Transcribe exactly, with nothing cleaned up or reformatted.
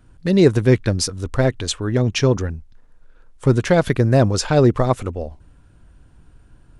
Many of the victims of the practice were young children, for the traffic in them was highly profitable.